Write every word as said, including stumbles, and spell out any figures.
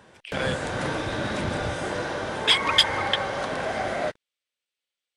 Geil.